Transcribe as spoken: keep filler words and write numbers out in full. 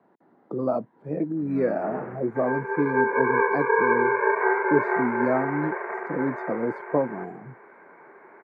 LaPaglia has volunteered as an actor with the Young Storytellers program.